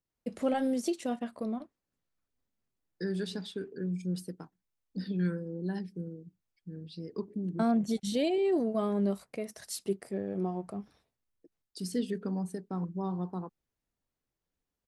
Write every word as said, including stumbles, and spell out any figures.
Et pour la musique, tu vas faire comment? Euh, je cherche, euh, je ne sais pas. Je, là, je, je- j'ai aucune idée. Un D J ou un orchestre typique euh, marocain? Tu sais, je vais commencer par voir par rapport